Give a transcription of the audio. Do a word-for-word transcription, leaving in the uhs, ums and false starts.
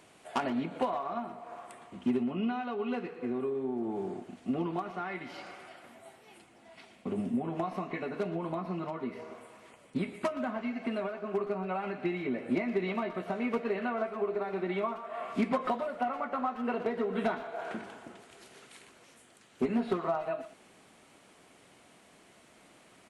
ஆனா இப்போ இது முன்னால உள்ளது, இது ஒரு மூணு மாசம் ஆயிடுச்சு, ஒரு மூணு மாசம் கிட்டத்தட்ட மூணு மாசம் இந்த நோட்டீஸ். இப்ப இந்த ஹதீஸுக்கு இந்த விளக்கம் கொடுக்கறாங்களான்னு தெரியல. ஏன் தெரியுமா? இப்ப சமீபத்தில் என்ன விளக்கம் கொடுக்கறாங்க தெரியுமா? இப்ப கபரை தரமட்டமாக்குங்கிற பேச்சை விட்டுட்டாங்க. என்ன சொல்றாங்க?